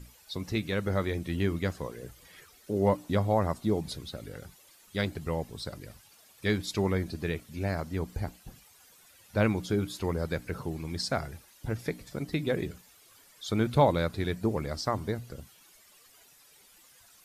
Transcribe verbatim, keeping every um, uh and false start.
Som tiggare behöver jag inte ljuga för er. Och jag har haft jobb som säljare. Jag är inte bra på att sälja. Jag utstrålar ju inte direkt glädje och pepp. Däremot så utstrålar jag depression och misär. Perfekt för en tiggare ju. Så nu talar jag till ett dåliga samvete.